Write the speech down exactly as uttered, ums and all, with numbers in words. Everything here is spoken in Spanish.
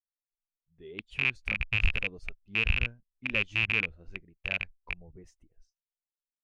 De hecho, están postrados a tierra y la lluvia los hace gritar como bestias.